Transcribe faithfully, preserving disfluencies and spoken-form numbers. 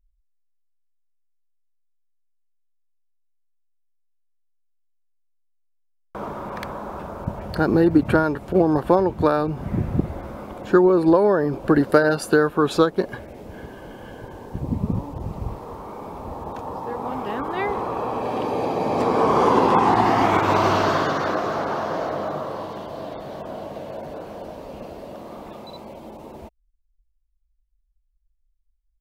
That may be trying to form a funnel cloud. Sure was lowering pretty fast there for a second. Is there one down there?